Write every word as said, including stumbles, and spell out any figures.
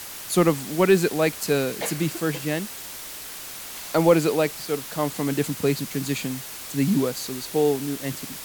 sort of what is it like to, to be first gen? And what is it like to sort of come from a different place and transition to the U S? So this whole new entity.